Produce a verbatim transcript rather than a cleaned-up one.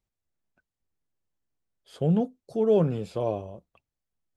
その頃にさ、